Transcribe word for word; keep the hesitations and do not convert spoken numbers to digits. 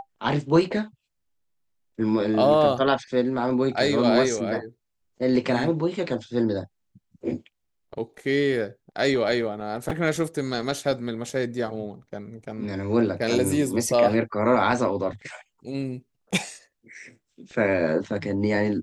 عارف بويكا؟ الم... اللي كان اه، طالع في فيلم عامل بويكا، اللي هو ايوه الممثل ايوه ده، ايوه. اللي كان عامل امم. بويكا كان في الفيلم ده. اوكي. ايوه ايوه، انا أنا فاكر إن انا شفت م- مشهد من المشاهد دي عموما، كان كان يعني بقول لك كان كان لذيذ مسك بصراحة. امير كرارة عزا ودار. امم. ف... فكان يعني